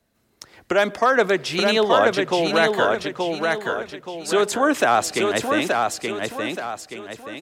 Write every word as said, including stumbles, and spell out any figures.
But I'm part of a genealogical, part of a genealogical record. record. So it's worth asking, so it's I think. Worth asking, so I think. Asking, I think.